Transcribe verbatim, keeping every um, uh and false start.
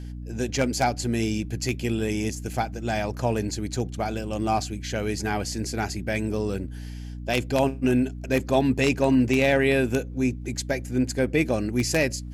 that jumps out to me particularly is the fact that Lael Collins, who we talked about a little on last week's show, is now a Cincinnati Bengal, and they've gone and they've gone big on the area that we expected them to go big on. We said